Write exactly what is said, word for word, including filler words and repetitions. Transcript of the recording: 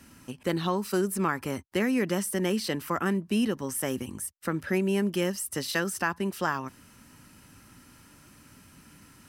Then Whole Foods Market. They're your destination for unbeatable savings, from premium gifts to show-stopping flour.